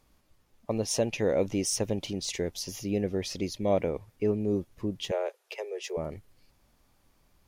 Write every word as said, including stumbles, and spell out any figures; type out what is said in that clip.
On the center of these seventeen strips is the university's motto, Il Mul Puja Kemujuan.